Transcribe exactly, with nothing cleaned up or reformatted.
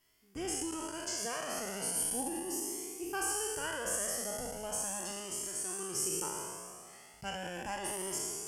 desburocratizar serviços públicos e facilitar o acesso da população à administração municipal. Para, para os municípios.